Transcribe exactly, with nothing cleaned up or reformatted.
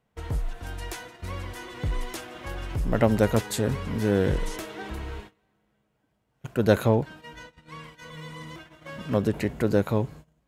Madam দেখাচ্ছে যে একটু দেখাও, নদীটি একটু দেখাও।